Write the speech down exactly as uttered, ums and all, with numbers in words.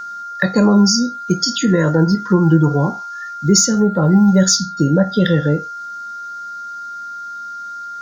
Akamanzi est titulaire d'un diplôme de droit décerné par l'université Makerere.